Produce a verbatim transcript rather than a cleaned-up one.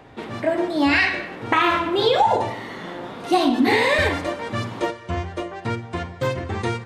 รุ่นเนี้ยแปดนิ้วใหญ่มาก